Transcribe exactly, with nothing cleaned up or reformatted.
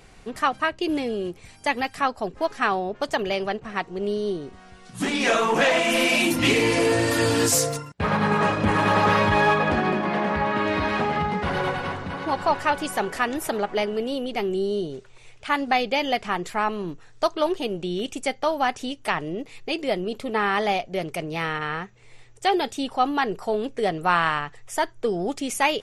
ข่าวภาคที่หนึ่งจากนักข่าวของพวกเขาประจำแรงวันพฤหัสมื้อนี้ วี โอ เอ News หัวข้อข่าวที่สำคัญสำหรับแรงมื้อนี้มีดังนี้ท่านไบเดนและท่านทรัมป์ตกลงเห็นดีที่จะโต้วาทีกันในเดือนมิถุนาและเดือนกันยาเจ้าหน้าที่ความมั่นคงเตือนว่าศัตรูที่ใช้